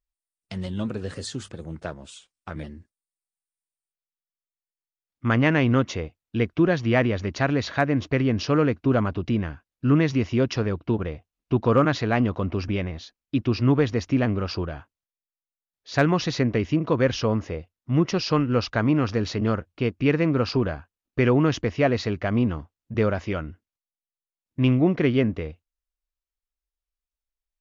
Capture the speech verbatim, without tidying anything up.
En el nombre de Jesús preguntamos. Amén. Mañana y noche, lecturas diarias de Charles Haddon Spurgeon. Solo lectura matutina, lunes dieciocho de octubre. Tú coronas el año con tus bienes, y tus nubes destilan grosura. Salmo sesenta y cinco verso once. Muchos son los caminos del Señor, que pierden grosura, pero uno especial es el camino, de oración. Ningún creyente,